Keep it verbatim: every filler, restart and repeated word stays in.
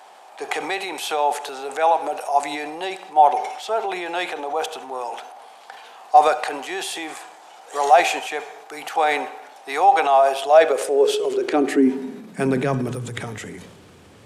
to commit himself to the development of a unique model, certainly unique in the Western world, of a conducive relationship between the organised labour force of the country and the government of the country.